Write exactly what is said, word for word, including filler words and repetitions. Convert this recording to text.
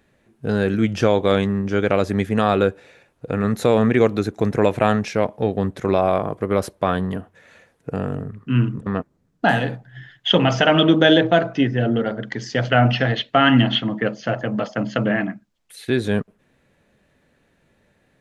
Eh, lui gioca in, giocherà la semifinale, eh, non so, non mi ricordo se contro la Francia o contro la, proprio la Spagna. Eh, Mm. vabbè. Beh, insomma, saranno due belle partite allora, perché sia Francia che Spagna sono piazzate abbastanza bene. Sì, sì.